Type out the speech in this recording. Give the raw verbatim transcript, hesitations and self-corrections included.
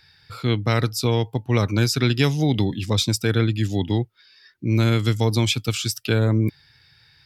bardzo popularna jest religia voodoo i właśnie z tej religii voodoo wywodzą się te wszystkie